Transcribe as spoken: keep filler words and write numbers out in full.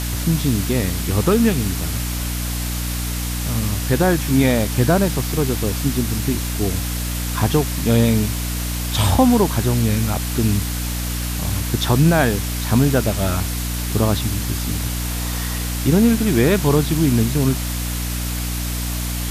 숨진 게 여덟 명입니다. 어, 배달 중에 계단에서 쓰러져서 숨진 분도 있고, 가족여행, 처음으로 가족여행을 앞둔 어, 그 전날 잠을 자다가 돌아가신 분도 있습니다. 이런 일들이 왜 벌어지고 있는지 오늘